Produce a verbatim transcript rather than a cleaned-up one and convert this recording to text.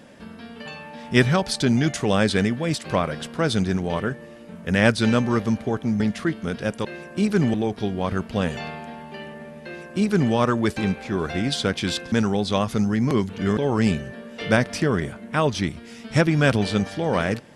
It helps to neutralize any waste products present in water and adds a number of important marine treatment at the even local water plant. Even water with impurities such as minerals often removed during chlorine, bacteria, algae, heavy metals and fluoride